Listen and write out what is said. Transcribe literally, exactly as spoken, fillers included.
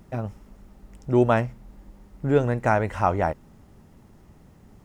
ยังรู้ไหมเรื่องนั้นกลายเป็นข่าวใหญ่